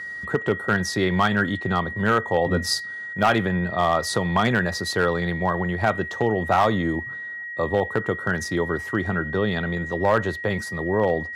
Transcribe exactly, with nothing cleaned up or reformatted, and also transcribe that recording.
Cryptocurrency, a minor economic miracle that's not even uh, so minor necessarily anymore. When you have the total value of all cryptocurrency over three hundred billion, I mean, the largest banks in the world